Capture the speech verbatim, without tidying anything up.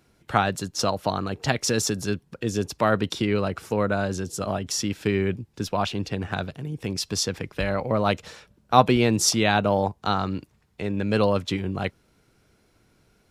prides itself on? Like Texas is it, is its barbecue, like Florida is its like seafood. Does Washington have anything specific there? Or like I'll be in Seattle um, in the middle of June. Like